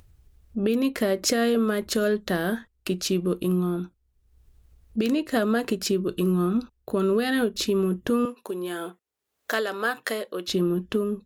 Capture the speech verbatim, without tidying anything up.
Binika cai macol tar kicibo i ngom. Binika ma kicibo i ngom kun wene ocimo tung kunyango ka lamake ocimo tung